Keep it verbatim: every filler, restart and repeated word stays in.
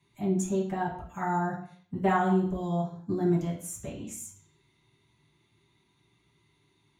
and take up our valuable limited space.